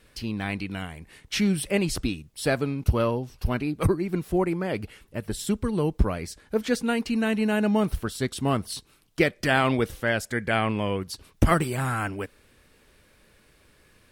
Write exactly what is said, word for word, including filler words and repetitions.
nineteen ninety-nine. Choose any speed, seven, twelve, twenty, or even forty meg at the super low price of just nineteen ninety-nine a month for six months. Get down with faster downloads. Party on with